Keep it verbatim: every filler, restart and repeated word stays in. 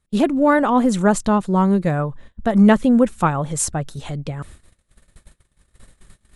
He had worn all his rust off long ago, but nothing would file his spiky head down.